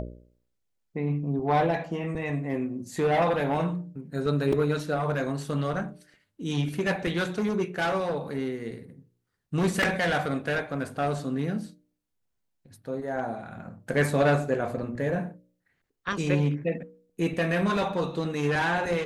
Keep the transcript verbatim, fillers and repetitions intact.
Sí, igual aquí en, en, en Ciudad Obregón, es donde vivo yo, Ciudad Obregón, Sonora. Y fíjate, yo estoy ubicado eh, muy cerca de la frontera con Estados Unidos. Estoy a tres horas de la frontera. Ah, sí. Y, te- y tenemos la oportunidad de